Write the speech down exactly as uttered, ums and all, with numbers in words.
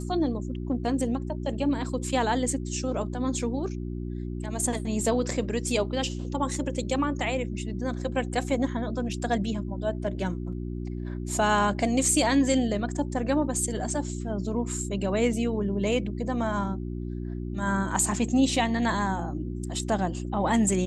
اصلا المفروض كنت انزل مكتب ترجمه اخد فيه على الاقل ست شهور او ثمان شهور، كان مثلا يزود خبرتي او كده، عشان طبعا خبره الجامعه انت عارف مش هتدينا الخبره الكافيه ان احنا نقدر نشتغل بيها في موضوع الترجمه. فكان نفسي انزل مكتب ترجمه، بس للاسف ظروف جوازي والولاد وكده ما ما اسعفتنيش يعني ان انا اشتغل او انزل.